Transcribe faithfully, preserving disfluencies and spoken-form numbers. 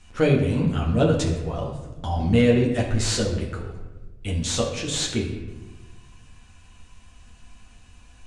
Trading and relative wealth are merely episodical in such a scheme.